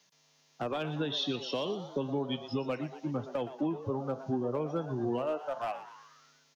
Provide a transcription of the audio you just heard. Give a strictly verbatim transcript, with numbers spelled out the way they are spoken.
Abans d'eixir el sol, tot l'horitzó marítim està ocult per una poderosa nuvolada terral.